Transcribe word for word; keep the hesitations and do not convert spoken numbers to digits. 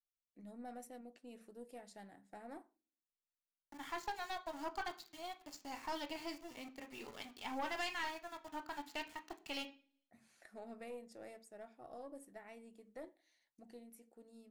ان هما مثلا ممكن يرفضوكي عشانها، فاهمة؟ انا حاسه ان انا مرهقه نفسيا، بس هحاول اجهز للانترفيو. انت هو انا باين عليا ان انا مرهقه نفسيا حتى في كلامي؟ هو باين شوية بصراحة، اه بس ده عادي جدا. ممكن انتي تكوني